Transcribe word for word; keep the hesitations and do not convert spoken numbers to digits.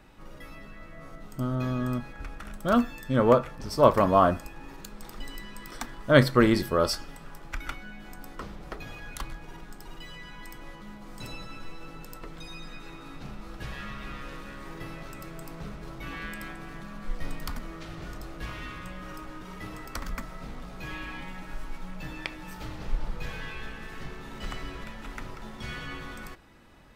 Uh, well, you know what? There's still a front line. That makes it pretty easy for us.